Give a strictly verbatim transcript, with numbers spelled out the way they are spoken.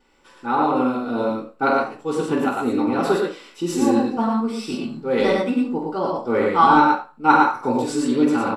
然后呢，呃，呃，或是喷洒式农药，所以其实方不行，对，能力不够，对，那那阿公就是因为常常